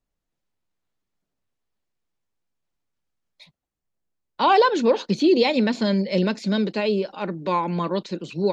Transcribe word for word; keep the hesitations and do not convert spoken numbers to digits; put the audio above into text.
اه لا، مش بروح كتير، يعني مثلا الماكسيمم بتاعي اربع مرات في الاسبوع.